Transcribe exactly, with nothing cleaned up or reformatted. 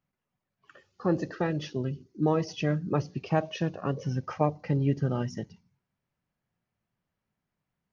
Consequently, moisture must be captured until the crop can utilize it.